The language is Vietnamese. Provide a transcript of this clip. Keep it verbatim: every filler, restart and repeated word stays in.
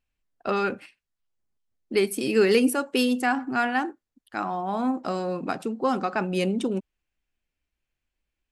Ờ, để chị gửi link Shopee cho, ngon lắm. Có ở bảo Trung Quốc còn có cả miến trùng